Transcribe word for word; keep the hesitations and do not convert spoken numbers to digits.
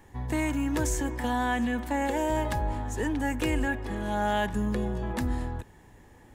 तेरी मुस्कान पे जिंदगी लुटा दूं।